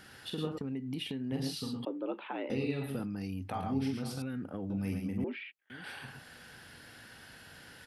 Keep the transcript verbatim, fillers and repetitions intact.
في نفس الوقت ما نديش للناس مخدرات حقيقية فما يتعبوش مثلا او ما يمنوش.